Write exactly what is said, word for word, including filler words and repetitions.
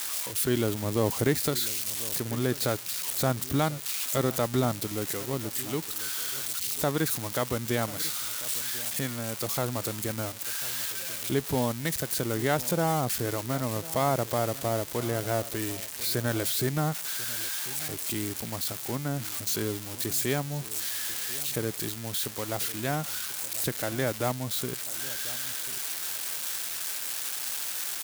ο φίλος μου εδώ ο Χρήστος και μου λέει τσαντ πλάν, ρωταμπλάν του λέω και εγώ, Lucky Luke. Τα βρίσκουμε κάπου ενδιάμεσα. Είναι το χάσμα των γενναίων. Λοιπόν, νύχτα ξελογιάστρα, αφιερωμένο με πάρα πάρα πάρα πολύ αγάπη στην Ελευσίνα, εκεί που μας ακούνε, ο θείος μου και η θεία μου. Χαιρετισμούς σε πολλά φιλιά και καλή αντάμωση.